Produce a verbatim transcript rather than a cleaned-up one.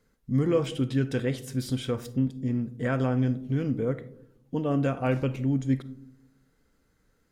Müller studierte Rechtswissenschaften in Erlangen-Nürnberg und an der Albert-Ludwigs-Universität